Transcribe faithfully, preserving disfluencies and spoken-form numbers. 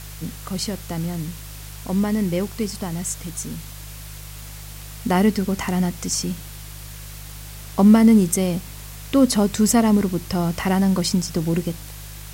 것이었다면 엄마는 매혹되지도 않았을 테지. 나를 두고 달아났듯이. 엄마는 이제 또 저 두 사람으로부터 달아난 것인지도 모르겠다.